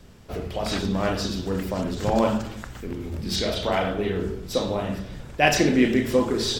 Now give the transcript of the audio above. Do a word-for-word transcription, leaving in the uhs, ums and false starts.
The pluses and minuses of where the fund is going that we can discuss privately or at some length. That's going to be a big focus